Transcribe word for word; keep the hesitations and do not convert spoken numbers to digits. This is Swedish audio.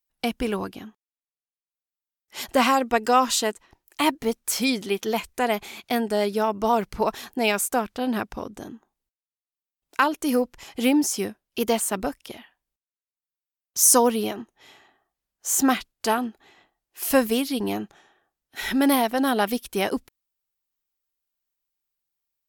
Epilogen. Det här bagaget är betydligt lättare än det jag bar på när jag startade den här podden. Alltihop ryms ju i dessa böcker. Sorgen, smärtan, förvirringen, men även alla viktiga upp